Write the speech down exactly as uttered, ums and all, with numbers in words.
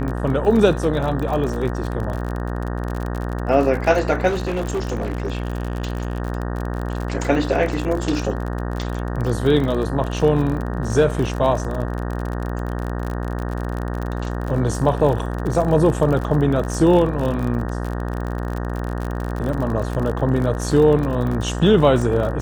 von der Umsetzung her haben die alles richtig gemacht. Ja, da kann ich, da kann ich dir nur zustimmen eigentlich. Da kann ich dir eigentlich nur zustimmen. Und deswegen, also es macht schon sehr viel Spaß, ne? Und es macht auch, ich sag mal so, von der Kombination und, wie nennt man das, von der Kombination und Spielweise her,